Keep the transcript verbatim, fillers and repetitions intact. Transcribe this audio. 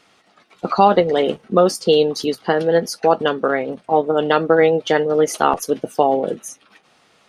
Accordingly, most teams use permanent squad numbering, although numbering generally starts with the forwards.